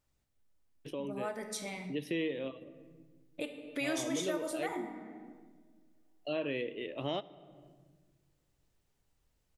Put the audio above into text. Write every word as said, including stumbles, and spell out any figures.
Songs है। बहुत अच्छे हैं। जैसे अ, एक पीयूष हाँ मिश्रा को मतलब सुना है? आई, अरे हाँ,